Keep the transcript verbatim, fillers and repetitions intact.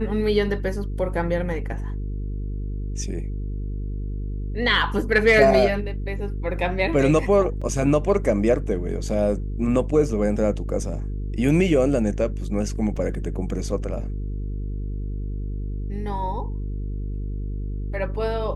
Un millón de pesos por cambiarme de casa. Sí. Nah, pues prefiero o sea, el millón de pesos por cambiarme. Pero no por, o sea, no por cambiarte, güey. O sea, no puedes lograr entrar a tu casa. Y un millón, la neta, pues no es como para que te compres otra. No. Pero puedo,